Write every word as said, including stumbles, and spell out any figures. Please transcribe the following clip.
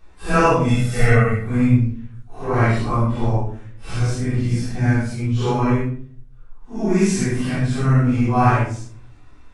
Tell me, fairy queen, cried Bumpo, clasping his hands in joy, who is it can turn me white?